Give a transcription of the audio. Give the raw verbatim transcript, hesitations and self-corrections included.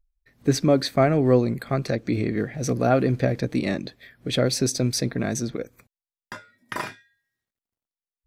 This mug's final rolling contact behavior has a loud impact at the end, which our system synchronizes with.